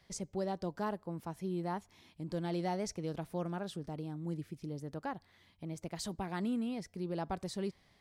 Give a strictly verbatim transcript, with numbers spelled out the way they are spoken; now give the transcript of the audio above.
se pueda tocar con facilidad en tonalidades que de otra forma resultarían muy difíciles de tocar. En este caso Paganini escribe la parte solista